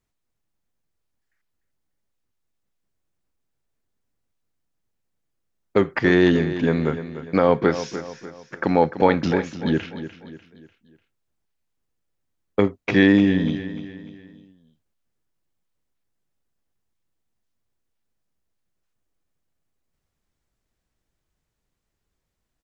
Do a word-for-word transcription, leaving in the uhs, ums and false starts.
Ok, entiendo. No, pues como pointless ir. Ok.